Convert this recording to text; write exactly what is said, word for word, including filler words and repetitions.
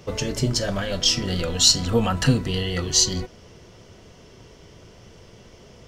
我觉得听起来蛮有趣的游戏，或蛮特别的游戏。